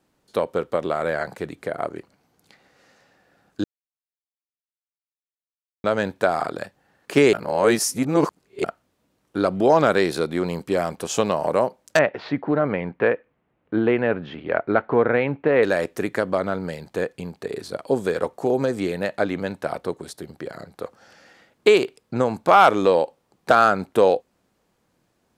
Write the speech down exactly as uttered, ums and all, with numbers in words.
sto per parlare anche di cavi. Fondamentale che noi la buona resa di un impianto sonoro è sicuramente l'energia, la corrente elettrica banalmente intesa, ovvero come viene alimentato questo impianto. E non parlo tanto